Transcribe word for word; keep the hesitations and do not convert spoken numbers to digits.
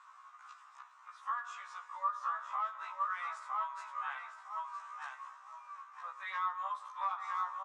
His virtues, of course, are hardly praised amongst men, but they are most blessed.